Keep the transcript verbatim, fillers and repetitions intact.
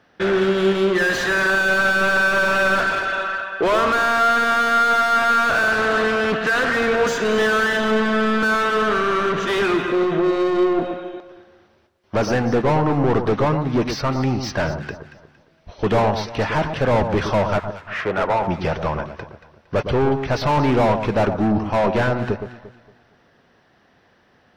يشاء وما أنت بمسمع من في القبور و زندگان و مردگان یکسان نیستند. خداست که هر که را بخواهد شنوا می‌گرداند و تو کسانی را که در گورهایند